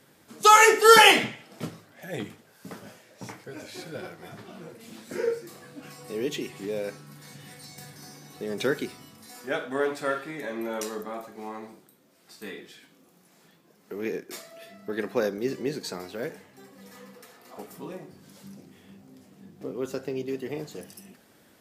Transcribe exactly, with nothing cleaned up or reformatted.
thirty-three! Hey. Scared the shit out of me. Hey Richie, yeah. You're in Turkey. Yep, we're in Turkey and uh, we're about to go on stage. We, we're going to play music, music songs, right? Hopefully. What's that thing you do with your hands there?